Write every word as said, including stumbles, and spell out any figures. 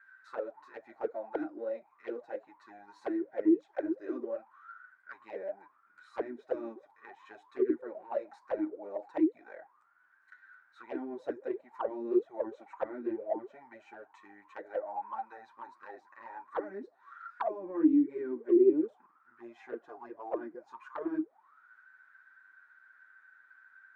So if you click on that link, it'll take you to the same page as the other one. Again, same stuff, it's just two different links that will take you there. So again, I want to say thank you for all those who are subscribed and watching. Be sure to check it out on Mondays, Wednesdays, and Fridays for all of our Yu-Gi-Oh videos. Be sure to leave a like and subscribe.